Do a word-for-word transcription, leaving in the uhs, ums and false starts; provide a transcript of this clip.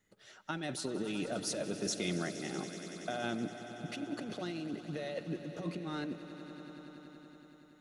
I'm absolutely upset with this game right now. Um, people complained that Pokemon